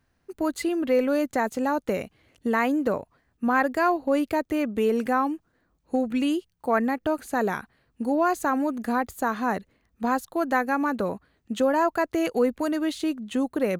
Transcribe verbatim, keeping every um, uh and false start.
ᱯᱩᱪᱷᱤᱢ ᱨᱮᱞᱣᱮ ᱪᱟᱼᱪᱟᱞᱟᱣ ᱛᱮ ᱞᱟᱭᱤᱱ ᱫᱚ ᱢᱟᱨᱜᱟᱣ ᱦᱳᱭ ᱠᱟᱛᱮ ᱵᱮᱞᱜᱟᱢ, ᱦᱩᱵᱞᱤ, ᱠᱚᱨᱱᱟᱴᱚᱠ ᱥᱟᱞᱟᱜ ᱜᱳᱣᱟ ᱥᱟᱹᱢᱩᱫ ᱜᱷᱟᱴ ᱥᱟᱦᱟᱨ ᱵᱷᱟᱥᱠᱳ ᱫᱟ ᱜᱟᱢᱟ ᱫᱚ ᱡᱚᱲᱟᱣ ᱠᱟᱛᱮ ᱳᱣᱯᱚᱱᱤᱵᱮᱥᱤᱠ ᱡᱩᱜᱽ ᱨᱮ